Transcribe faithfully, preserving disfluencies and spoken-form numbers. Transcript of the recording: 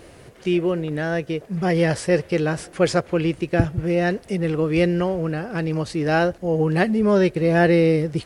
ni nada que vaya a hacer que las fuerzas políticas vean en el gobierno una animosidad o un ánimo de crear eh, discusiones.